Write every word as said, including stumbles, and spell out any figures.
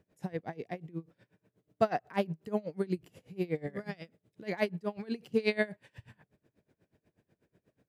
type. I, I do. But I don't really care. Right. Like, I don't really care